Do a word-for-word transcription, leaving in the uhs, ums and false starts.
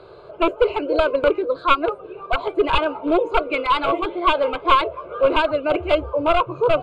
فزت الحمد لله بالمركز الخامس، واحس اني انا مو مصدقه اني انا وصلت لهذا المكان ولهذا المركز، ومره فخوره